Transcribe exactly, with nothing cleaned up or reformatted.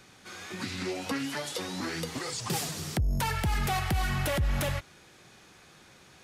We all wait faster rain. Let's go.